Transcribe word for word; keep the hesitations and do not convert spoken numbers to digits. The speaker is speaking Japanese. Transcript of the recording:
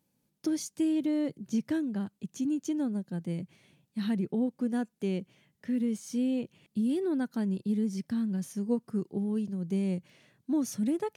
としている時間が一日の中でやはり多くなってくるし、家の中にいる時間がすごく多いので、もうそれだ